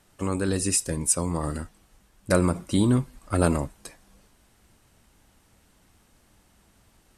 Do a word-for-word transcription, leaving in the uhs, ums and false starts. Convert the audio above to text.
dell'esistenza umana, dal mattino alla notte.